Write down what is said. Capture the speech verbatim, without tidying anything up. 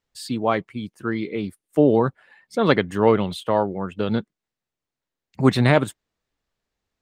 C Y P three A four. Sounds like a droid on Star Wars, doesn't it? Which inhabits